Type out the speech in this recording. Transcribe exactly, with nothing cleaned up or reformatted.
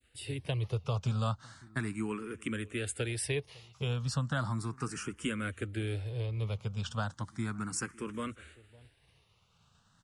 Itt említette Attila, elég jól kimeríti ezt a részét, viszont elhangzott az is, hogy kiemelkedő növekedést vártak ti ebben a szektorban.